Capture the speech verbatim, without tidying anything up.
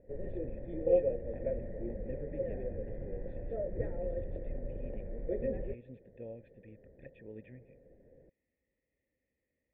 He never be given to the horses. Visits to too heating, and occasions for dogs to be perpetually drinking.